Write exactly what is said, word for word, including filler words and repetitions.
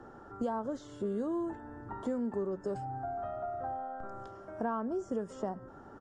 Yağış yuyur, gün qurudur. Ramiz Rövşən.